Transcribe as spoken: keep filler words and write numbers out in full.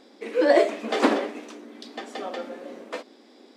Smell the lemon.